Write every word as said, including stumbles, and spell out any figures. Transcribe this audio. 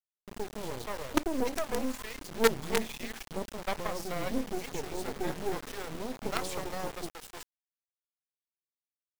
Ainda não fez o registro da passagem do Instituto Nacional das Pessoas